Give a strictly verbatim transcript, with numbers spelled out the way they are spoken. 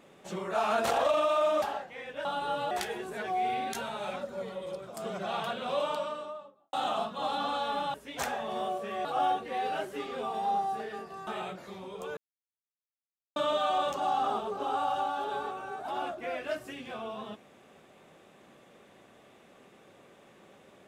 छुड़ा लो सकीना को, छुड़ा लो रस्सियों से, आगे रस्सियों से को, बाबा आगे रस्सियों